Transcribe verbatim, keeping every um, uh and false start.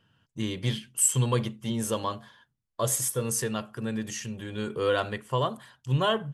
e, bir sunuma gittiğin zaman asistanın senin hakkında ne düşündüğünü öğrenmek falan. Bunlar